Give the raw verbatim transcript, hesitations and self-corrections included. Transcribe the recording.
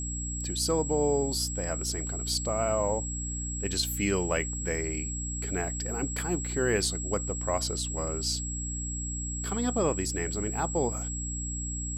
two syllables. They have the same kind of style. They just feel like they connect. And I'm kind of curious, like, what the process was coming up with all these names. I mean, Apple,